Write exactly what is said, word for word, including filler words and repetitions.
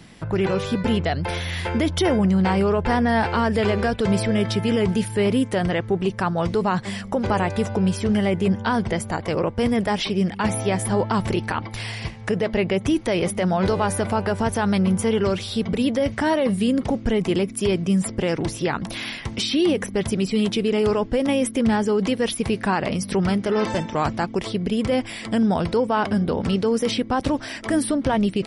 hibride. De ce Uniunea Europeană a delegat o misiune civilă diferită în Republica Moldova, comparativ cu misiunile din alte state europene, dar și din Asia sau Africa? Cât de pregătită este Moldova să facă față amenințărilor hibride care vin cu predilecție dinspre Rusia? Și experții misiunii civile europene estimează o diversificare a instrumentelor pentru atacuri hibride în Moldova în două mii douăzeci și patru, când sunt planificate